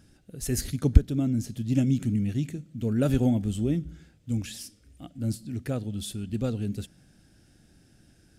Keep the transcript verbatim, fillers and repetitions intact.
s'inscrit complètement dans cette dynamique numérique dont l'Aveyron a besoin. Donc, dans le cadre de ce débat d'orientation,